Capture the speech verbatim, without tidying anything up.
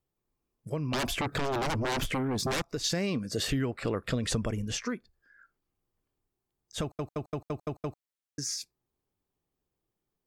One mobster killing another mobster is not the same as a serial killer killing somebody in the street. So, is